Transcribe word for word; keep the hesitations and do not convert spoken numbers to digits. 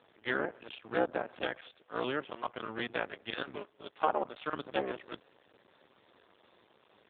Garrett just read that text earlier, so I'm not going to read that again. But the title of the sermon today is